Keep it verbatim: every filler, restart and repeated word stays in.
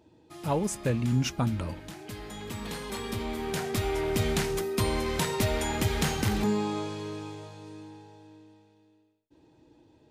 aus Berlin-Spandau.